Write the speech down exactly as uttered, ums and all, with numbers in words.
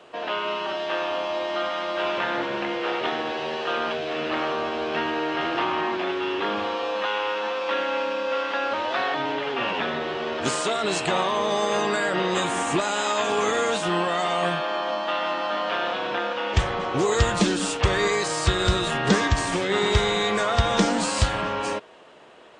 The sun is gone and the flowers are words are spaces between us.